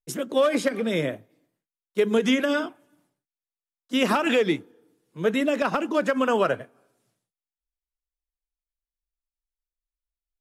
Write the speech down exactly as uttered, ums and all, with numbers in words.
इसमें कोई शक नहीं है कि मदीना की हर गली, मदीना का हर कोचा मुनव्वर है।